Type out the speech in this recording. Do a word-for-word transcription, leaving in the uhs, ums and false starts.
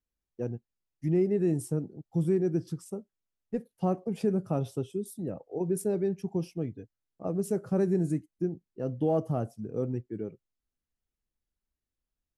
Yani güneyine de insan, kuzeyine de çıksan hep farklı bir şeyle karşılaşıyorsun ya. O mesela benim çok hoşuma gidiyor. Abi mesela Karadeniz'e gittin ya, doğa tatili örnek veriyorum.